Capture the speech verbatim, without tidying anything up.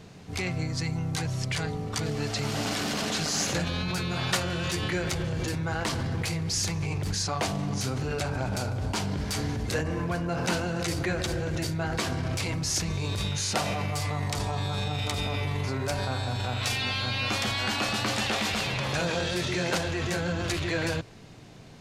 Gazing with tranquility. Just then when I heard a girded man came singing songs of love. Then when I heard a girded man came singing songs of love. Heard a girded, heard a girded.